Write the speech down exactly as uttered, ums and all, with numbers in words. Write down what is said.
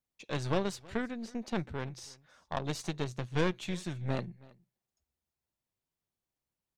as well as prudence and temperance, are listed as the virtues of men.